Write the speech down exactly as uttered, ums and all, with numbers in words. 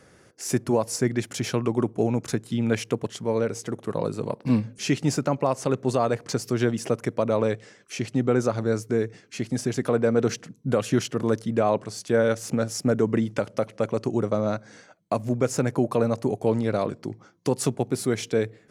situaci, když přišel do Grouponu předtím, než to potřebovali restrukturalizovat. Hmm. Všichni se tam plácali po zádech, přestože výsledky padaly, všichni byli za hvězdy, všichni si říkali, jdeme do štr- dalšího čtvrtletí dál, prostě jsme, jsme dobrý, tak, tak, takhle to urveme a vůbec se nekoukali na tu okolní realitu. To, co popisuješ ty,